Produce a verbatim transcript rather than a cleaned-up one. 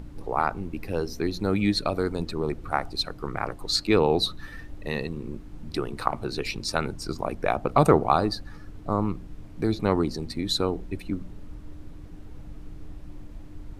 Latin because there's no use other than to really practice our grammatical skills in doing composition sentences like that. But otherwise, um, there's no reason to. So if you